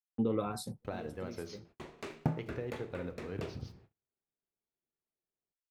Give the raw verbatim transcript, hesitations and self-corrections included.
mundo lo hace y Claro, el es tema es triste. eso. Es que está hecho para los poderosos.